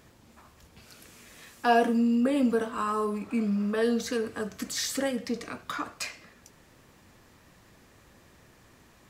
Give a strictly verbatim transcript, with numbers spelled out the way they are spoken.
I remember how emotional and frustrated I got.